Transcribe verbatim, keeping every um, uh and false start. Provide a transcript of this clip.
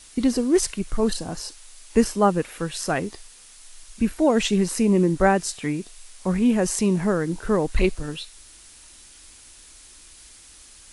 It is a risky process, this love at first sight. Before she has seen him in Bradstreet, or he has seen her in curl papers.